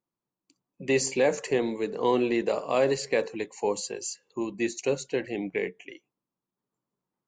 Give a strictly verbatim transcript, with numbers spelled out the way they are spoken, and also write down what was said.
This left him with only the Irish Catholic forces, who distrusted him greatly.